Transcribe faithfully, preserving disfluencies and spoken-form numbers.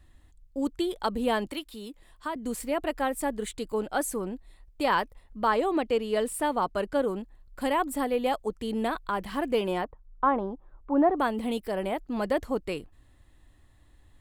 ऊती अभियांत्रिकी हा दुसऱ्या प्रकारचा दृष्टिकोन असून त्यात बायोमटेरियल्सचा वापर करून खराब झालेल्या ऊतींना आधार देण्यात आणि पुनर्बांधणी करण्यात मदत होते.